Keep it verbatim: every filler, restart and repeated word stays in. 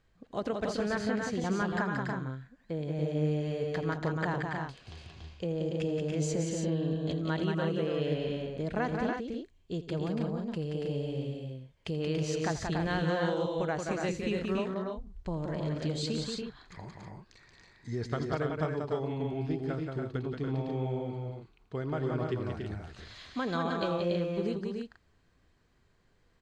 Otro personaje que se llama Kama, eh, Kama Kama, eh, que es el, el marido de, de Rati, y que bueno, que, que es calcinado, por así decirlo, por el dios Isis. Y está emparentado con Boudica, que el penúltimo poemario no tiene nada. Bueno, eh, Boudica